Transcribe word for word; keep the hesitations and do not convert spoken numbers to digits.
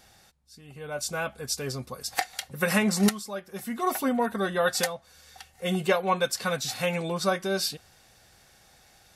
See, you hear that snap? It stays in place. If it hangs loose like... If you go to a flea market or a yard sale and you get one that's kind of just hanging loose like this...